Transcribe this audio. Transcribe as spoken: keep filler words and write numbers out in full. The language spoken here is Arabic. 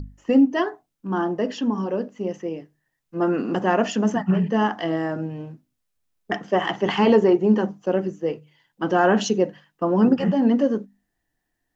بس انت ما عندكش مهارات سياسية. ما, ما تعرفش مثلا ان انت آم، في في الحالة زي دي انت هتتصرف ازاي. ما تعرفش كده. فمهم جدا ان انت